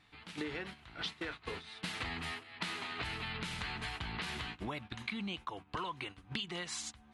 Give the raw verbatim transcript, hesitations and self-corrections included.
Lehen asteartoz. Webguneko bloggen bidez